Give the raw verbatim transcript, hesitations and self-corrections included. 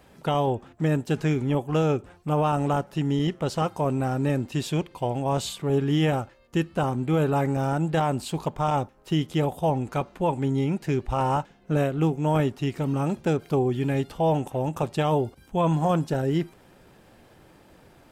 เก้าแม้นจะถูกยกเลิกระหว่างรัฐที่มีประชากรหนาแน่นที่สุดของออสเตรเลียติดตามด้วยรายงานด้านสุขภาพที่เกี่ยวข้องกับพวกแม่หญิงถือผ้าและลูกน้อยที่กำลังเติบโตอยู่ในท้องของเขาเจ้าความห้อนใจ